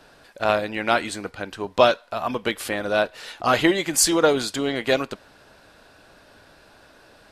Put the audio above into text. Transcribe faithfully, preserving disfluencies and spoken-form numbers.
uh, and you're not using the pen tool, but uh, I'm a big fan of that. Uh, here you can see what I was doing again with the